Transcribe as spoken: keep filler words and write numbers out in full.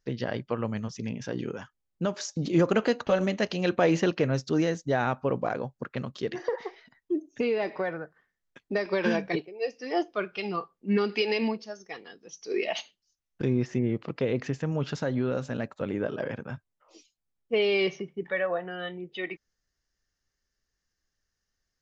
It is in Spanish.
pues ya ahí por lo menos tienen esa ayuda. No, pues yo creo que actualmente aquí en el país el que no estudia es ya por vago, porque no quiere. Sí, de acuerdo. De acuerdo, acá el que no estudias porque no, no tiene muchas ganas de estudiar. Sí, sí, porque existen muchas ayudas en la actualidad, la verdad. Sí, sí, sí, pero bueno, Dani, yo ahorita